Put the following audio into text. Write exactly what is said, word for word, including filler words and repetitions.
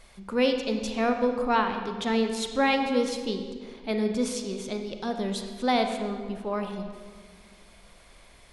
Great and terrible cry, the giant sprang to his feet, and Odysseus and the others fled from before him.